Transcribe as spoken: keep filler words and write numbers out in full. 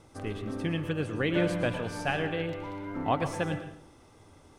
Stations. Tune in for this radio special Saturday, August seventh.